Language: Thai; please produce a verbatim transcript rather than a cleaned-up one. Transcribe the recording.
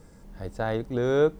หายใจลึก